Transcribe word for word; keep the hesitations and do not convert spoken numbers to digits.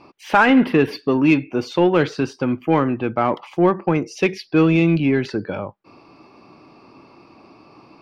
Scientists believe the solar system formed about four point six billion years ago.